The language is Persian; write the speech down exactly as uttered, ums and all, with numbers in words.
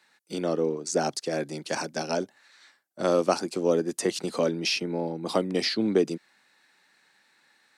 اینا رو ضبط کردیم که حداقل وقتی که وارد تکنیکال میشیم و میخوایم نشون بدیم